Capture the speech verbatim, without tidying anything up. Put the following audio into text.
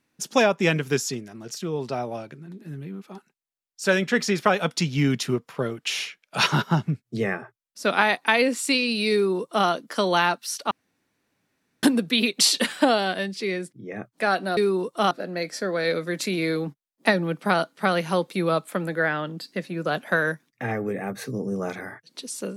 let's play out the end of this scene then. Let's do a little dialogue and then, and then maybe move on. So I think Trixie, it's probably up to you to approach. Um, yeah. So I, I see you uh, collapsed on the beach uh, and she has yeah. gotten up, up and makes her way over to you and would pro- probably help you up from the ground if you let her. I would absolutely let her. Just so